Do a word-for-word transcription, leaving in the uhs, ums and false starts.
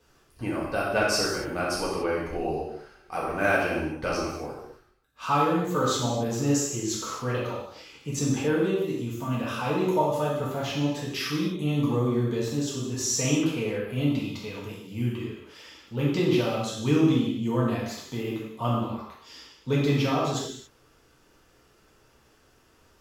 You know, that that's surfing, and that's what the wave pool, I would imagine, doesn't afford. Hiring for a small business is critical. It's imperative that you find a highly qualified professional to treat and grow your business with the same care and detail that you do. LinkedIn Jobs will be your next big unlock. LinkedIn Jobs is